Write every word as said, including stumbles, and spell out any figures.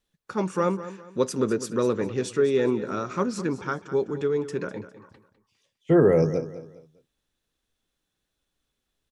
come from? What's some of its relevant history, and uh, how does it impact what we're doing today? Sure. Uh, the,